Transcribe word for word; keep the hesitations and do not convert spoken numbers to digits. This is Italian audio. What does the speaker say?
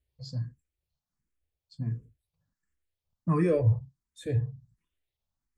Sì, sì. No, io sì.